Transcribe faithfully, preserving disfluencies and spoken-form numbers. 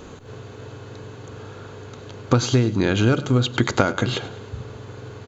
последняя жертва спектакль